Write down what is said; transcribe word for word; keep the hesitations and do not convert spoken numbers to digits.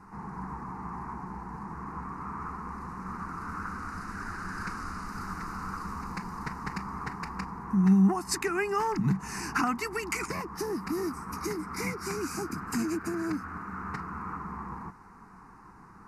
What's going on? How did we get...